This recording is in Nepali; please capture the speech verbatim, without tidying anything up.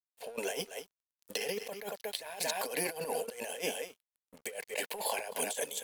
फोनलाई धेरै पटक चार्ज गरिरहनु हुँदैन है, ब्याट्री पो खराब हुन्छ नि।